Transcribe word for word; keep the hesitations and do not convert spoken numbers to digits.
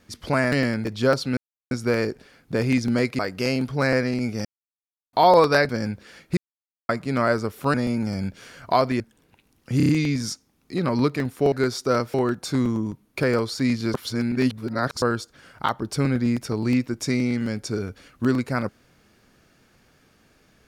he's planning adjustments that that he's making, like game planning and all of that. And he's like, you know, as a friend and all the, he's, you know, looking for good stuff forward to K O C just in the first opportunity to lead the team and to really kind of